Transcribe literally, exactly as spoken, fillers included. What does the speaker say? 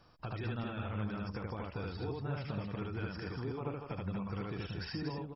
Аб'яднаная грамадзянская партыя згодная, што на прэзідэнцкіх выбарах ад дэмакратычных сілаў